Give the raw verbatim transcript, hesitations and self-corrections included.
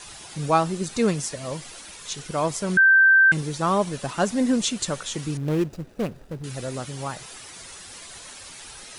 and while he was doing so, she could also and resolve that the husband whom she took should be made to think that he had a loving wife.